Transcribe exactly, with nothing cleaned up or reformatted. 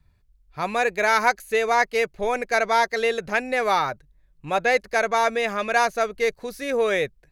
हमर ग्राहक सेवाकेँ फोन करबाक लेल धन्यवाद। मददि करबामे हमरा सभकेँ खुशी होयत।